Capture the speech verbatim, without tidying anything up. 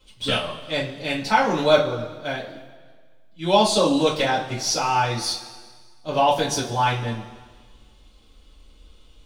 So yeah. and and Tyrone Weber, uh, you also look at the size of offensive linemen